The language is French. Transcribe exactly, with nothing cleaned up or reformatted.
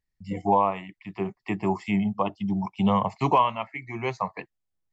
d'Ivoire et peut-être peut-être aussi une partie du Burkina, en tout cas en Afrique de l'Ouest, en fait.